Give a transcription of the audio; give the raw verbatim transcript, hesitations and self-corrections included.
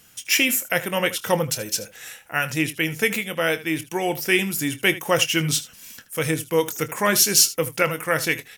chief economics commentator, and he's been thinking about these broad themes, these big questions, for his book, The Crisis of Democratic